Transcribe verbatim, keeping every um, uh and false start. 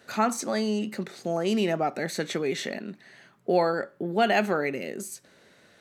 constantly complaining about their situation or whatever it is.